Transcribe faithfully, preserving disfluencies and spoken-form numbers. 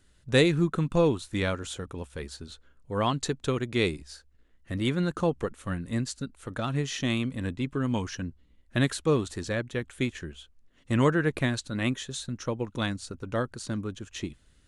They who composed the outer circle of faces were on tiptoe to gaze, and even the culprit for an instant forgot his shame in a deeper emotion and exposed his abject features, in order to cast an anxious and troubled glance at the dark assemblage of chiefs.